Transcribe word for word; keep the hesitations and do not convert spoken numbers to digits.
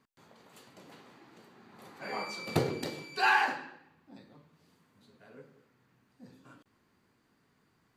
Hey, what's up? There! There you go. Is it better? Yeah.